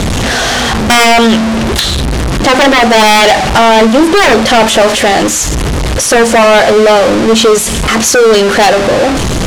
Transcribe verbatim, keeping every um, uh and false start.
Um, talking about that, uh, you've been on Top Shelf Trends so far alone, which is absolutely incredible.